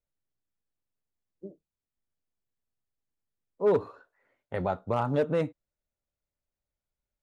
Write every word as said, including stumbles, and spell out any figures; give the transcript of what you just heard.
Uh, hebat banget nih.